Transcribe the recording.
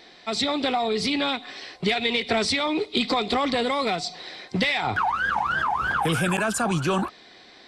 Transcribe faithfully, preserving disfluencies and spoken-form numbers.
De la Oficina de Administración y Control de Drogas, D E A. El general Savillón